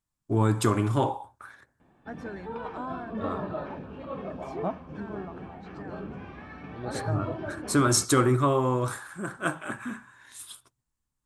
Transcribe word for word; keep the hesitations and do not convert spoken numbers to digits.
我九零后。啊，九零后啊，那那其实啊，嗯是这样子，有点，是吗？是九零后。